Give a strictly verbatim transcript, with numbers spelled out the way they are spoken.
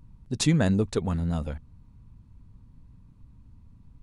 The two men looked at one another.